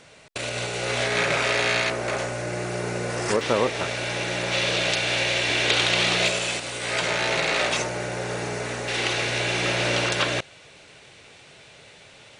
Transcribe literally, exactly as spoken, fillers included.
Otra, otra.